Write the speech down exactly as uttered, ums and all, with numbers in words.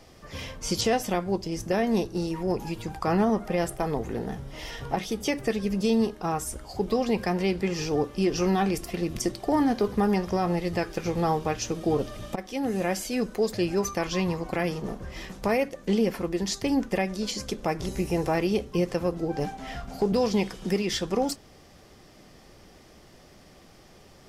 Сейчас работа издания и его YouTube-канала приостановлена. Архитектор Евгений Ас, художник Андрей Бельжо и журналист Филипп Дзитко, на тот момент главный редактор журнала «Большой город», покинули Россию после ее вторжения в Украину. Поэт Лев Рубинштейн трагически погиб в январе этого года. Художник Гриша Брус